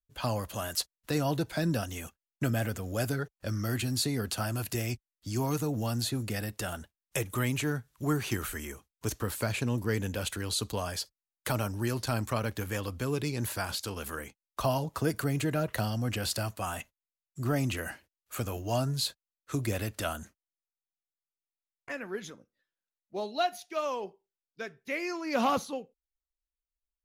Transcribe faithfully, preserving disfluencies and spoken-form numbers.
Power plants, they all depend on you. No matter the weather, emergency, or time of day, you're the ones who get it done. At Grainger, we're here for you with professional-grade industrial supplies. Count on real-time product availability and fast delivery. Call, click Grainger dot com, or just stop by. Grainger, for the ones who get it done. And originally. Well, let's go. The Daily Hustle